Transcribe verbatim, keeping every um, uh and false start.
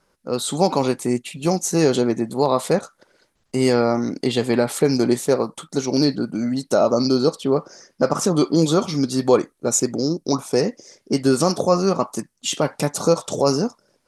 Euh, souvent, quand j'étais étudiant, tu sais, j'avais des devoirs à faire et, euh, et j'avais la flemme de les faire toute la journée de, de huit à vingt-deux heures, tu vois. Mais à partir de onze heures, je me disais, bon, allez, là c'est bon, on le fait. Et de vingt-trois heures à peut-être, je sais pas, quatre heures, trois heures,